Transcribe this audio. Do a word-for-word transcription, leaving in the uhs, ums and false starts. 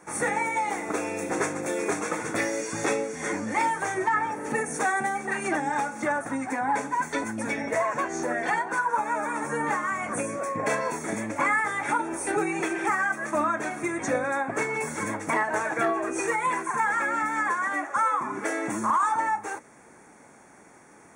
Living life is fun and we have just begun. Together share the world's lights and hopes we have for the future. And our goals inside. Oh, all of